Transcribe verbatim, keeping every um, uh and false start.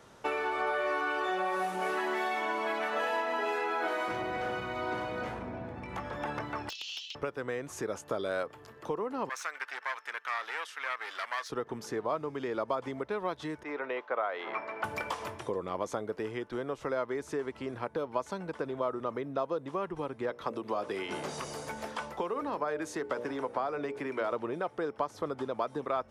ප්‍රථමයෙන් සිරස්තල කොරෝනා වසංගතය පවතින කාලයේ ඕස්ට්‍රේලියාවේ ළමා සුරකුම් සේවා නොමිලේ ලබා දීමට රජය තීරණය කරයි. කොරෝනා වසංගතය හේතුවෙන් ඕස්ට්‍රේලියාවේ සේවකීන් හට වසංගත නිවාඩු නමින් නව නිවාඩු වර්ගයක් හඳුන්වා දෙයි. කොරෝනා වෛරසය පැතිරීම පාලනය කිරීමේ අරමුණින් අප්‍රේල් පස් වන දින මධ්‍යම